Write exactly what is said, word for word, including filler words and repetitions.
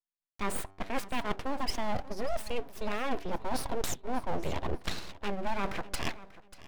das respiratorische Syncytialvirus und Noroviren, ein neuer Cocktail.